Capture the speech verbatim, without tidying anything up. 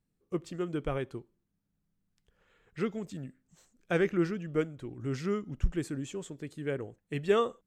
Optimum de Pareto. Je continue. Avec le jeu du Bento, le jeu où toutes les solutions sont équivalentes. Eh bien,